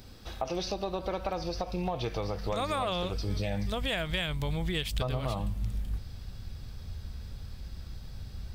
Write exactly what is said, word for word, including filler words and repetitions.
A to wiesz co, to dopiero teraz w ostatnim modzie to zaktualizowałem, no, no, z tego co widziałem. No wiem, wiem, bo mówiłeś wtedy no, no, no. właśnie.